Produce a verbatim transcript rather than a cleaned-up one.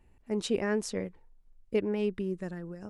And she answered, "It may be that I will."